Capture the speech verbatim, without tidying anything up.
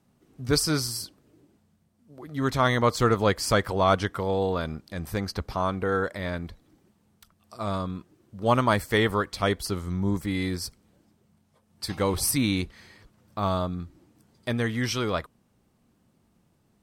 this is, you were talking about sort of like psychological and, and things to ponder. And um, one of my favorite types of movies to go see, um, and they're usually like